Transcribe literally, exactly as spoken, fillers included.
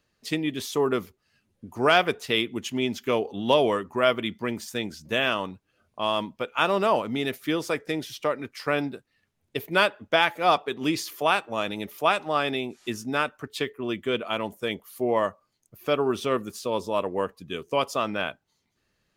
continue to sort of gravitate, which means go lower. Gravity brings things down. Um, but I don't know. I mean, it feels like things are starting to trend, if not back up, at least flatlining. And flatlining is not particularly good, I don't think, for a Federal Reserve that still has a lot of work to do. Thoughts on that?